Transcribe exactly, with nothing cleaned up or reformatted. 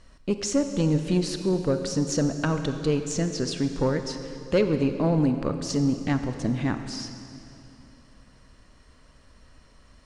Excepting a few school books and some out-of-date census reports, they were the only books in the Appleton house.